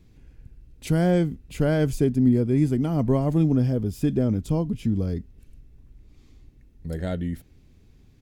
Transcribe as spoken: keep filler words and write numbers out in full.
Trav, Trav said to me the other day, he's like, nah, bro, I really want to have a sit down and talk with you. Like, like how do you?